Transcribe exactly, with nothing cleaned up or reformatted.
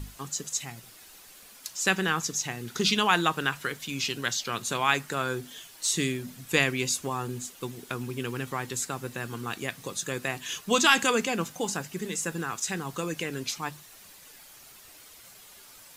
out of ten. seven out of ten. Because you know I love an Afrofusion restaurant, so I go to various ones. The, um, you know, whenever I discover them, I'm like, yep, got to go there. Would I go again? Of course, I've given it seven out of ten. I'll go again and try